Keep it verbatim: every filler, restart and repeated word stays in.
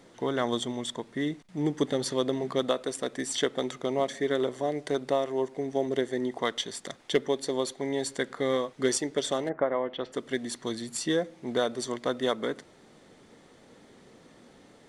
Le-am văzut mulți copii. Nu putem să vă dăm încă date statistice pentru că nu ar fi relevante, dar oricum vom reveni cu acestea. Ce pot să vă spun este că găsim persoane care au această predispoziție de a dezvolta diabet.